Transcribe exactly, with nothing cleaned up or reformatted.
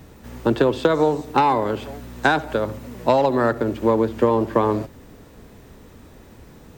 until several hours after all Americans were withdrawn from